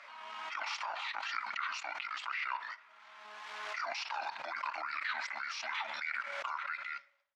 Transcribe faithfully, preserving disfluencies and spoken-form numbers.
Я устал, что все люди жестоки и беспощадны. Я устал от боли, которую я чувствую и слышу в мире каждый день.